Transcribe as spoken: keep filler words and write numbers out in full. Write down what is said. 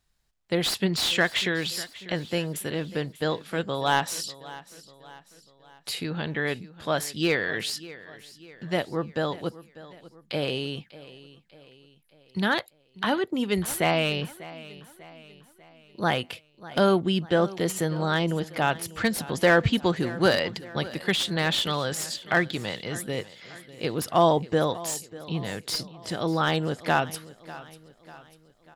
There's been structures and things that have been built for the last two hundred plus years that were built with a not I wouldn't even say like, oh, we built this in line with God's principles. There are people who would, like the Christian nationalist argument is that it was all built, you know, to, to align with God's